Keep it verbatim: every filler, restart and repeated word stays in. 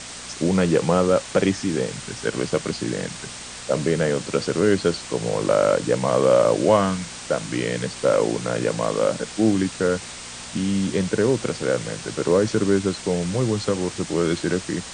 una llamada Presidente, cerveza Presidente. También hay otras cervezas como la llamada One, también está una llamada República y entre otras realmente, pero hay cervezas con muy buen sabor, se puede decir aquí,